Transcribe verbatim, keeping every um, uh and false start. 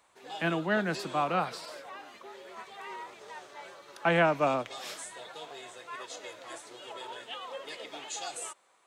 and awareness about us. I have uh,